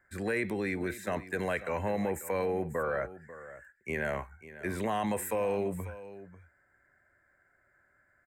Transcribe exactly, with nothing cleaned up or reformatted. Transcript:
label you with something like a homophobe or a, you know, Islamophobe.